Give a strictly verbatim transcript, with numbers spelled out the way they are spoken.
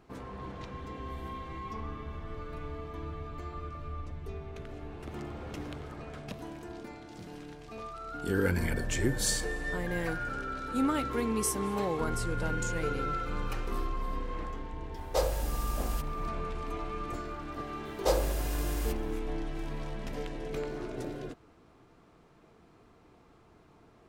You're running out of juice. I know. You might bring me some more once you're done training.